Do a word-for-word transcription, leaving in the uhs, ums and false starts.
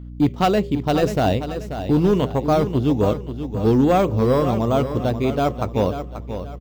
ইফালে সিফালে চাই কোনো নথকাৰ সুযোগত বৰুৱাৰ ঘৰৰ নঙলাৰ খুঁটাকেইটাৰ ফাঁকত